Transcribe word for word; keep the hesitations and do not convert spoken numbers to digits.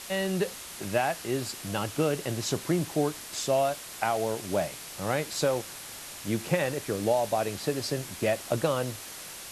And that is not good, and the Supreme Court saw it our way, all right? So you can, if you're a law-abiding citizen, get a gun.